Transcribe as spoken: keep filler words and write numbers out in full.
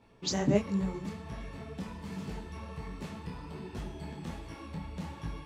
avec nous.